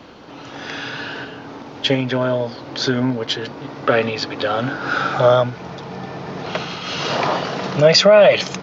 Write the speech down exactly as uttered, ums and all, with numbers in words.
change oil soon, which it probably needs to be done. Um, nice ride.